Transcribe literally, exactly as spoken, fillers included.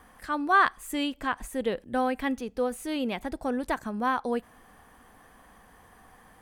คำว่าซุยคะสึรุโดยคันจิตัวซุยเนี่ยถ้าทุกคนรู้จักคำว่าโอย